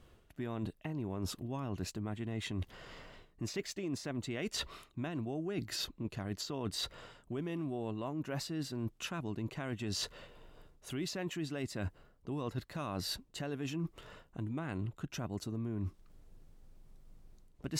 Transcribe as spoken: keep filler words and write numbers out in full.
beyond anyone's wildest imagination. In sixteen seventy-eight, men wore wigs and carried swords. Women wore long dresses and travelled in carriages. Three centuries later, the world had cars, television, and man could travel to the moon. But